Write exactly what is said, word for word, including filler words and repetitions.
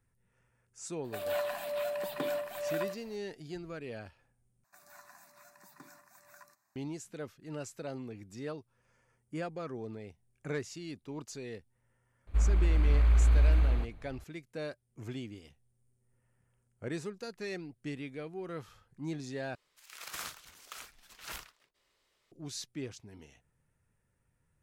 Солодов. В середине января министров иностранных дел и обороны России и Турции с обеими сторонами конфликта в Ливии. Результаты переговоров нельзя успешными.